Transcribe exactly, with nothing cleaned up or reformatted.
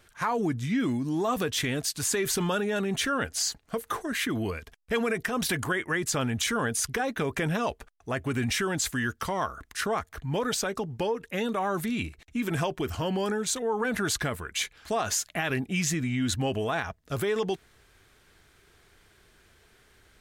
How would you love a chance to save some money on insurance? Of course you would. And when it comes to great rates on insurance, Geico can help. Like with insurance for your car, truck, motorcycle, boat, and R V. Even help with homeowners or renters coverage. Plus, add an easy-to-use mobile app available.